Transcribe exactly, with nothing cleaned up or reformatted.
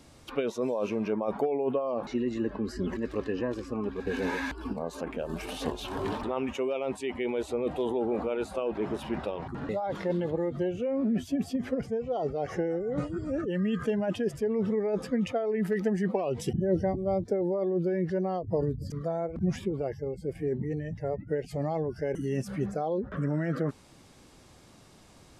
Sper să nu ajungem acolo, dar... Și legile cum sunt? Ne protejează sau nu ne protejează? Asta chiar nu știu să spun. N-am nicio garanție că e mai sănătos locul în care stau decât spitalul. Dacă ne protejăm, nu știm să-i proteja. Dacă emitem aceste lucruri, atunci îl infectăm și pe alții. Deocamdată valul de încă n-a apărut, dar nu știu dacă o să fie bine ca personalul care e în spital, din momentul